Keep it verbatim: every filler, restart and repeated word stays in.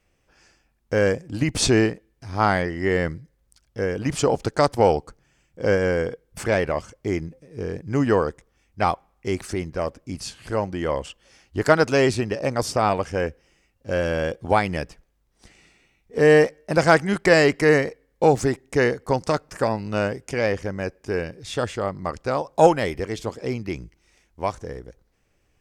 uh, liep, ze haar, uh, uh, liep ze op de catwalk uh, vrijdag in uh, New York. Nou, ik vind dat iets grandioos. Je kan het lezen in de Engelstalige uh, Ynet. Uh, en dan ga ik nu kijken of ik uh, contact kan uh, krijgen met uh, Sascha Martel. Oh nee, er is nog één ding. Wacht even.